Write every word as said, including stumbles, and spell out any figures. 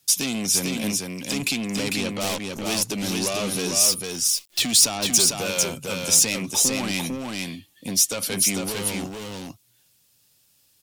things and, and, and thinking maybe about, maybe about wisdom and wisdom love is, love is two sides, two sides of, the, of, the, of the same of the coin, coin and stuff, and if, you stuff if you will.